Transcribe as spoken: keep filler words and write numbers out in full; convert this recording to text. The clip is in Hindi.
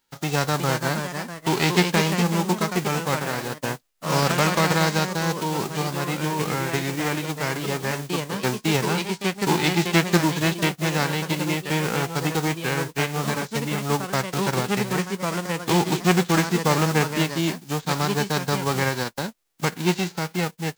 काफ़ी ज़्यादा बढ़ रहा है, तो एक एक टाइम पे हम लोग को काफ़ी बल्क ऑर्डर आ जाता है, और बल्क ऑर्डर आ जाता है तो जो हमारी जो डिलीवरी वाली जो गाड़ी है, वैन जो चलती है ना, तो एक स्टेट से दूसरे स्टेट में जाने के लिए फिर कभी कभी ट्रेन वगैरह से भी हम लोग पार्सल करवाते हैं, थोड़ी सी प्रॉब्लम रहती है, तो उसमें भी थोड़ी सी प्रॉब्लम रहती है कि जो सामान रहता है दब वगैरह जाता है। बट ये चीज़ काफ़ी आपने